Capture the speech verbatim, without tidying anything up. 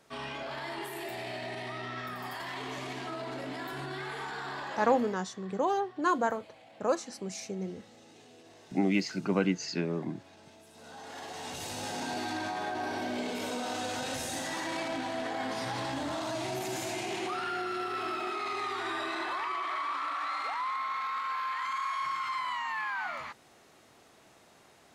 Второму нашему герою, наоборот, проще с мужчинами. Ну, если говорить... Э...